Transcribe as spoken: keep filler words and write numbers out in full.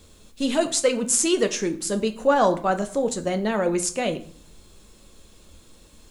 He hopes they would see the troops and be quelled by the thought of their narrow escape.